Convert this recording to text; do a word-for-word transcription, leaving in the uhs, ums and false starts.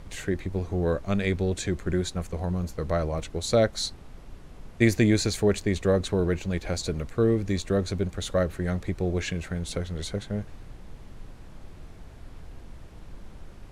treat people who are unable to produce enough of the hormones of their biological sex. These are the uses for which these drugs were originally tested and approved. These drugs have been prescribed for young people wishing to transition to sex.